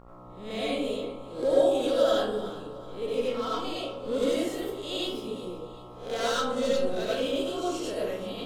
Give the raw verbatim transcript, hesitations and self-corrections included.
میں نے دو کلو آلو دیے لیکن آپ نے مجھے صرف ایک دیے. کیا آپ مجھے دھوکہ دینے کی کوشش کر رہے ہیں؟